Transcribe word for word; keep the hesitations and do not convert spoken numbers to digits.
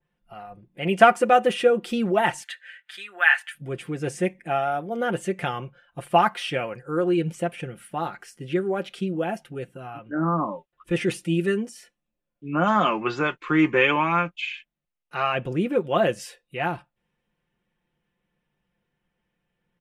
Um, and he talks about the show Key West. Key West, which was a sick, uh, well, not a sitcom, a Fox show, an early inception of Fox. Did you ever watch Key West with um, no. Fisher Stevens? No. Was that pre-Baywatch? Uh, I believe it was. Yeah.